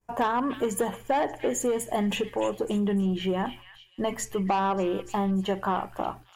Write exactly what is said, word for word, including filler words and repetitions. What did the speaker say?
Batam is the third busiest entry port to Indonesia, next to Bali and Jakarta.